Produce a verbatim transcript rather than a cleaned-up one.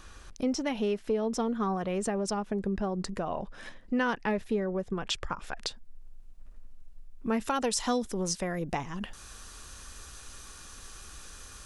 Into the hayfields on holidays I was often compelled to go, not, I fear, with much profit. My father's health was very bad.